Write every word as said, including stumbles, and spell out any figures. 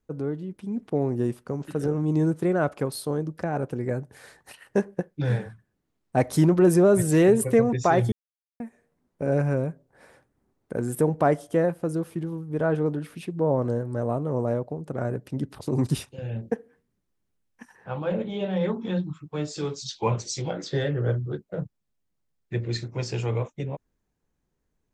jogador de ping-pong. Aí ficamos fazendo o menino treinar, porque é o sonho do cara, tá ligado? É, Aqui no Brasil, às muito tempo vezes, pra tem um pai acontecer, que. né? Aham. Às vezes tem um pai que quer fazer o filho virar jogador de futebol, né? Mas lá não, lá é o contrário, é ping-pong. É, a maioria, né? Eu mesmo fui conhecer outros esportes assim mais velho, velho. Doido, pra- Depois que eu comecei a jogar, eu fiquei,